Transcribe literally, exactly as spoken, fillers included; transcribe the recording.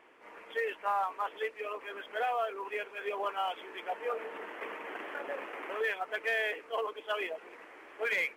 Sí, está más limpio de lo que me esperaba, el Lubrier me dio buenas indicaciones. Muy bien, hasta que todo lo que sabía. Muy bien,